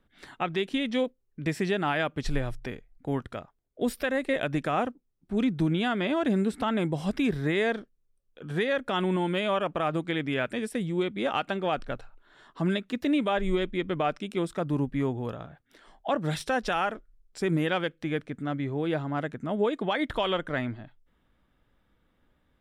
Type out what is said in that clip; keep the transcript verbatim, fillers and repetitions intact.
अब देखिए जो डिसीजन आया पिछले हफ्ते कोर्ट का, उस तरह के अधिकार पूरी दुनिया में और हिंदुस्तान में बहुत ही रेयर रेयर कानूनों में और अपराधों के लिए दिए जाते हैं। जैसे यूएपीए आतंकवाद का था, हमने कितनी बार यूएपीए पे बात की कि उसका दुरुपयोग हो रहा है। और भ्रष्टाचार से मेरा व्यक्तिगत कितना भी हो या हमारा कितना हो, वो एक वाइट कॉलर क्राइम है।